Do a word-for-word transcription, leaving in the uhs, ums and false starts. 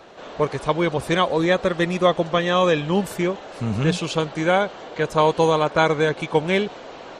porque está muy emocionado. Hoy ha venido acompañado del nuncio uh-huh. de su santidad, que ha estado toda la tarde aquí con él.